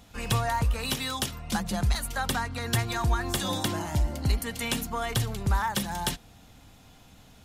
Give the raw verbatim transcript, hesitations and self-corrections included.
Boy, I gave you, but you messed up again and you want to. Little things, boy, do matter.